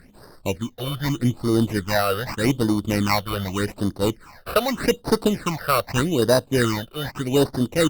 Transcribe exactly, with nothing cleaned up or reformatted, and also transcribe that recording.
of the avian influenza virus they believe may now be in the Western Cape. Someone shipped chickens from Gauteng, where that variant, into the Western Cape,